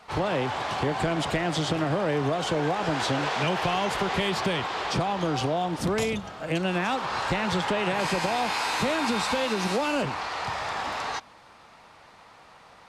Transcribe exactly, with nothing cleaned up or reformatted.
Play. Here comes Kansas in a hurry. Russell Robinson. No fouls for K-State. Chalmers long three in and out. Kansas State has the ball. Kansas State has won it.